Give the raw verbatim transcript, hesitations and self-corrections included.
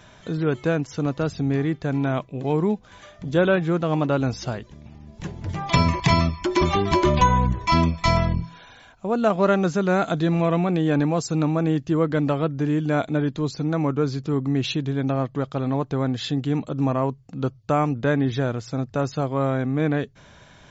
زوتان سنتا سميريتن غورو جلا جود غمدالن ساي ولا غورا نزلا ادي مورمني يعني موسن مني تي وغن دغدري نريتو سن مدوزيتو غميشي دي نغرت وقلنا وتوان شينجيم ادمراو دتام داني جار سنتا ساغ من